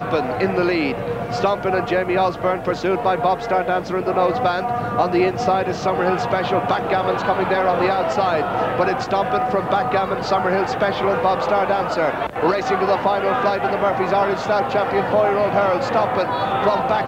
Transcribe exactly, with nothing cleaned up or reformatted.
In the lead, Stompin and Jamie Osborne, pursued by Bob Stardancer in the noseband. On the inside is Summerhill Special. Backgammon's coming there on the outside, but it's Stompin from Backgammon, Summerhill Special and Bob Stardancer. Racing to the final flight in the Murphy's Irish Stout champion four-year-old Harold Stompin from back.